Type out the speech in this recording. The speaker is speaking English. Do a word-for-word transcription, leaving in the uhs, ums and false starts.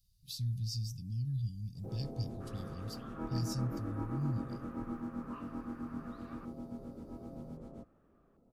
services the motorhome and backpacker travelers passing through Roanoke.